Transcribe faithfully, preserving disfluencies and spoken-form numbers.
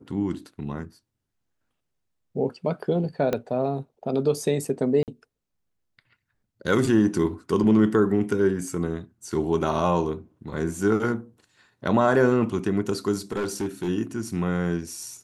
tudo e tudo mais. Pô, que bacana, cara. Tá, tá na docência também. É o jeito, todo mundo me pergunta isso, né? Se eu vou dar aula, mas é, é uma área ampla, tem muitas coisas para ser feitas, mas